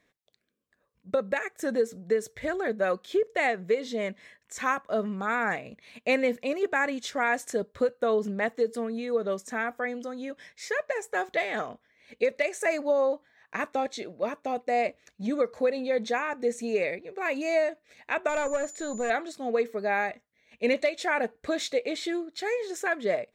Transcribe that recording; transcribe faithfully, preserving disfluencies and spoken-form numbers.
But back to this, this pillar though, keep that vision top of mind. And if anybody tries to put those methods on you or those time frames on you, shut that stuff down. If they say, well, I thought you, I thought that you were quitting your job this year. You're like, yeah, I thought I was too, but I'm just going to wait for God. And if they try to push the issue, change the subject.